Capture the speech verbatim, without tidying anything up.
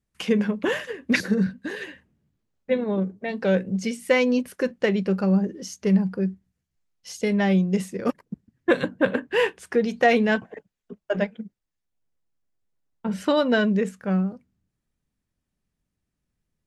けど、でもなんか実際に作ったりとかはしてなく、してないんですよ。作りたいなって思っただけ。あ、そうなんですか。